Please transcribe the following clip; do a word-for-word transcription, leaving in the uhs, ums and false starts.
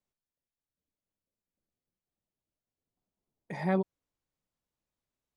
হ্যাঁ